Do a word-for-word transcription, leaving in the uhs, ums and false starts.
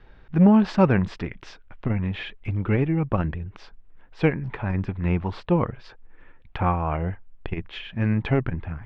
The more southern states furnish in greater abundance certain kinds of naval stores, tar, pitch, and turpentine.